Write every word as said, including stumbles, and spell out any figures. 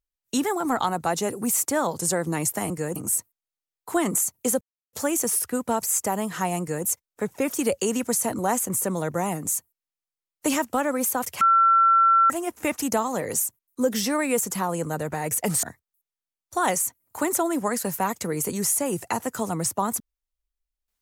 Even when we're on a budget, we still deserve nice things. Quince is a place to scoop up stunning high-end goods for fifty to eighty percent less than similar brands. They have buttery soft ca- starting at fifty dollars, luxurious Italian leather bags, and more. Plus, Quince only works with factories that use safe, ethical, and responsible